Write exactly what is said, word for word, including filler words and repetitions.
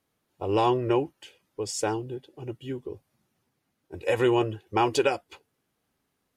A long note was sounded on a bugle, and everyone mounted up.